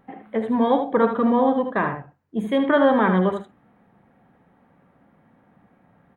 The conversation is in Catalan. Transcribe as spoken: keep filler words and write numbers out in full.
és molt, però que molt educat, i sempre demana les